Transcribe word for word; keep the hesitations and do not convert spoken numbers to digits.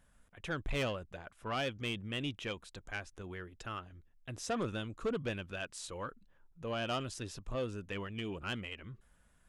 I turned pale at that, for I have made many jokes to pass the weary time, and some of them could have been of that sort, though I had honestly supposed that they were new when I made them.